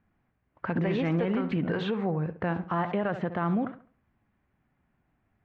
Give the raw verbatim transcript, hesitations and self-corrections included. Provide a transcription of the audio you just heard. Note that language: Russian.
Когда движение есть либидо. Живое, да. А эрос – это амур?